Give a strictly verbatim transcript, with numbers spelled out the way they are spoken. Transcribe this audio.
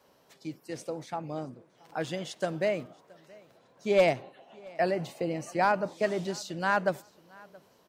que vocês estão chamando, a gente também, que é, ela é diferenciada porque ela é destinada